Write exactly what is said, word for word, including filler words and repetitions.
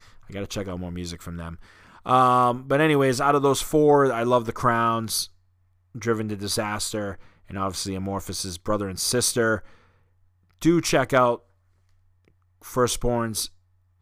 I got to check out more music from them. Um, but anyways, out of those four, I love The Crowns, Driven to Disaster, and obviously Amorphous' brother and sister. Do check out Firstborn's